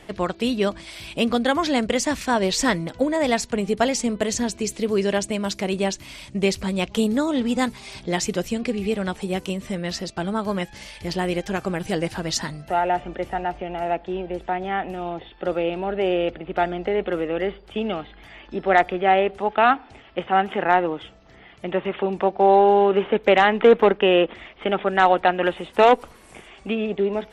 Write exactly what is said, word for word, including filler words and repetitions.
De Portillo encontramos la empresa Fabesan, una de las principales empresas distribuidoras de mascarillas de España, que no olvidan la situación que vivieron hace ya quince meses. Paloma Gómez es la directora comercial de Fabesan. Todas las empresas nacionales de aquí de España nos proveemos de principalmente de proveedores chinos y por aquella época estaban cerrados. Entonces fue un poco desesperante porque se nos fueron agotando los stocks y tuvimos